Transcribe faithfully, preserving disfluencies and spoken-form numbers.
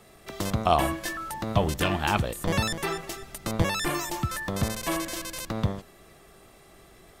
Oh. Oh, we don't have it.